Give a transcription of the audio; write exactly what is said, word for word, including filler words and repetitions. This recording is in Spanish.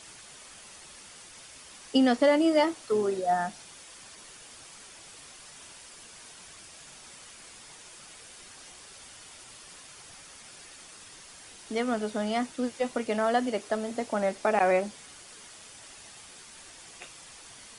Y no serán ideas tuyas. De pronto son ideas tuyas, porque no hablas directamente con él para ver.